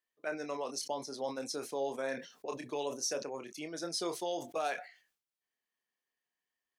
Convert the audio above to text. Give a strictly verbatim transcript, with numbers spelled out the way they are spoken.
depending on what the sponsors want and so forth, and what the goal of the setup of the team is and so forth. But